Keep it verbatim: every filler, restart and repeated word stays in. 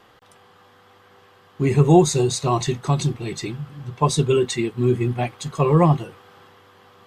We have also started contemplating the possibility of moving back to Colorado.